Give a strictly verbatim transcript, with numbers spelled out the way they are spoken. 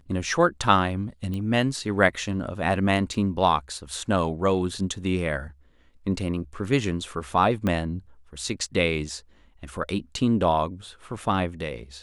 In a short time, an immense erection of adamantine blocks of snow rose into the air, containing provisions for five men for six days and for eighteen dogs for five days.